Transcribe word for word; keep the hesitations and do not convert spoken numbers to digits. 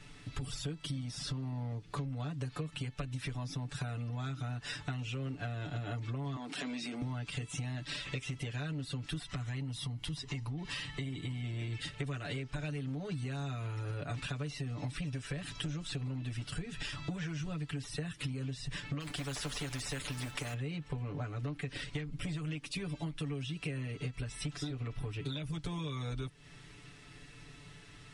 pour ceux qui sont comme moi, d'accord, qu'il n'y a pas de différence entre un noir, un, un jaune, un, un blanc, entre un musulman, un chrétien, et cetera. Nous sommes tous pareils, nous sommes tous égaux. Et, et, et voilà. Et parallèlement, il y a euh, un travail en fil de fer, toujours sur l'ombre de Vitruve, où je joue avec le cercle. Il y a le, l'ombre qui va sortir du cercle du carré. Pour, voilà. Donc, il y a plusieurs lectures ontologiques et, et plastiques sur le projet. La photo de